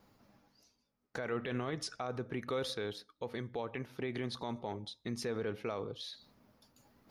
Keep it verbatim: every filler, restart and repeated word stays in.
Carotenoids are the precursors of important fragrance compounds in several flowers.